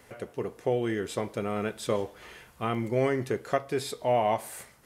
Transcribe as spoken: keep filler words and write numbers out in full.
to put a pulley or something on it. So I'm going to cut this off